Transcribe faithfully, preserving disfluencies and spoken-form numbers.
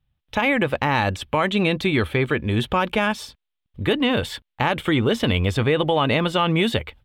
Tired of ads barging into your favorite news podcasts? Good news. Ad-free listening is available on Amazon Music,